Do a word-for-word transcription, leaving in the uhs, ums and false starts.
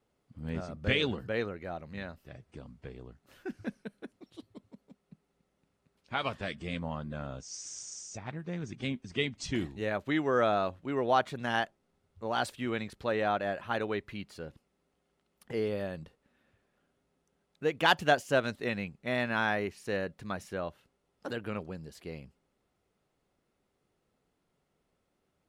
Amazing. Uh, Baylor. Baylor got them, yeah. Dadgum Baylor. How about that game on uh, Saturday? Was it game? It was game two. Yeah, we were uh, we were watching that the last few innings play out at Hideaway Pizza, and they got to that seventh inning, and I said to myself, oh, "They're going to win this game."